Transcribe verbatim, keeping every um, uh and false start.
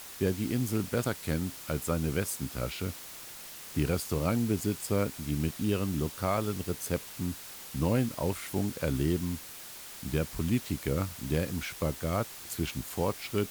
Wer die Insel besser kennt als seine Westentasche, die Restaurantbesitzer, die mit ihren lokalen Rezepten neuen Aufschwung erleben, der Politiker, der im Spagat zwischen Fortschritt